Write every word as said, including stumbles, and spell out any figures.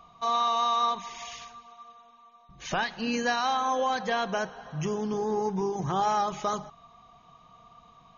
فإذا وجبت جنوبها فَ